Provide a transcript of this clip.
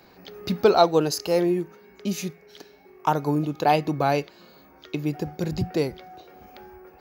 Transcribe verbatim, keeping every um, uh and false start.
People are gonna scam you if you are going to try to buy a with a predicted